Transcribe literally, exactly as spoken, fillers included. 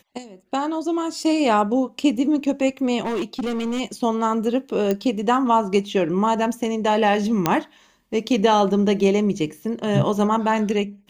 Evet, ben o zaman şey ya bu kedi mi köpek mi o ikilemini sonlandırıp e, kediden vazgeçiyorum. Madem senin de alerjin var ve kedi aldığımda gelemeyeceksin, e, o zaman ben direkt